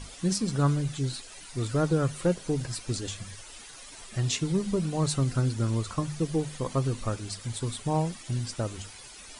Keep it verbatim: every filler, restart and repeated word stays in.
Missus Gummidge's was rather a fretful disposition, and she whimpered more sometimes than was comfortable for other parties in so small an establishment.